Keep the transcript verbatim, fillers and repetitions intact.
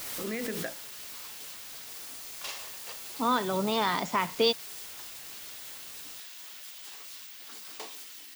الأغنية تبدأ. اه الأغنية ساعتين.